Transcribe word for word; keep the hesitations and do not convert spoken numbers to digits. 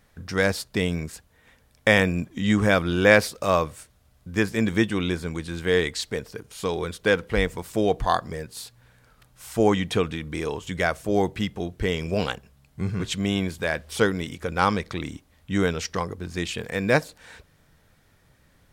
address things, and you have less of this individualism, which is very expensive. So instead of paying for four apartments, four utility bills, you got four people paying one, mm-hmm. which means that certainly economically you're in a stronger position. And that's